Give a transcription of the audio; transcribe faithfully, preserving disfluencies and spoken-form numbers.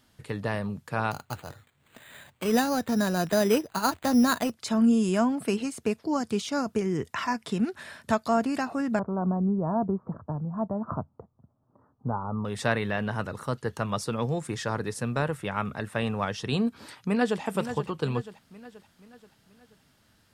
بشكل دائم كأثر. علاوة على ذلك أعطى النائب تشون هي-يونغ في حزب قوة الشعب الحاكم تقاريره البرلمانية باستخدام هذا الخط. نعم، ويشار إلى أن هذا الخط تم صنعه في شهر ديسمبر في عام ألفين وعشرين من أجل حفظ خطوط المت...